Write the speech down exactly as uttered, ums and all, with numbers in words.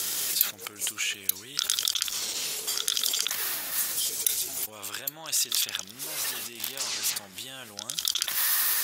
Est-ce qu'on peut le toucher? Oui. On va vraiment essayer de faire masse de dégâts en restant bien loin.